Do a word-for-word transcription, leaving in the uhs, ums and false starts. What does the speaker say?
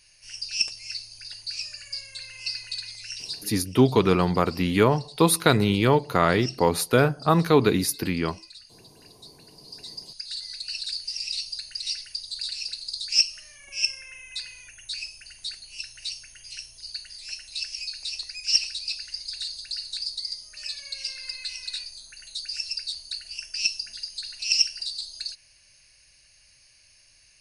Estis duko de Lombardio, Toskanio kaj poste ankaŭ de Istrio.